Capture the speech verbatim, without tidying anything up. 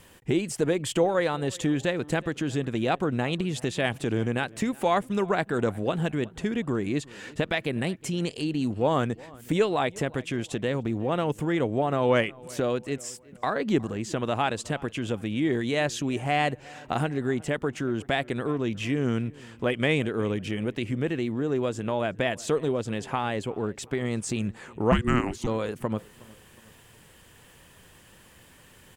Heat's the big story on this Tuesday, with temperatures into the upper nineties this afternoon and not too far from the record of one hundred two degrees set back in nineteen eighty-one. Feel like temperatures today will be one oh three to one oh eight. So it's arguably some of the hottest temperatures of the year. Yes, we had one hundred degree temperatures back in early June, late May into early June, but the humidity really wasn't all that bad. Certainly wasn't as high as what we're experiencing right now. So from a